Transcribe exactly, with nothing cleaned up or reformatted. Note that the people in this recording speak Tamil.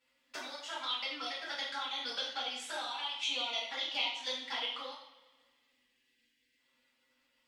மூன்றாம் ஆண்டில் மருத்துவதற்கான நோபல் பரிசு ஆராய்ச்சியாளர்கள் கேட்லின் கருக்கோ